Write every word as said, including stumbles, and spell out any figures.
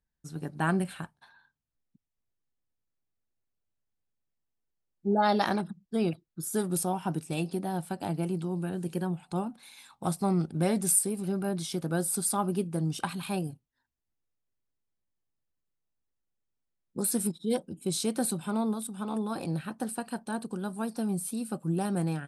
بس بجد عندك حق. لا لا، انا في الصيف، في الصيف بصراحه بتلاقيه كده فجاه جالي دور برد كده محترم. واصلا برد الصيف غير برد الشتاء، برد الصيف صعب جدا، مش احلى حاجه. بص، في الشتاء في الشتاء سبحان الله سبحان الله ان حتى الفاكهه بتاعته كلها فيتامين سي، فكلها مناعه.